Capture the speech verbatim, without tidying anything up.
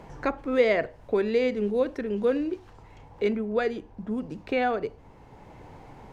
Cape Verde ko leydi ngotiri gondi e ndi waɗi duuɓi kewɗe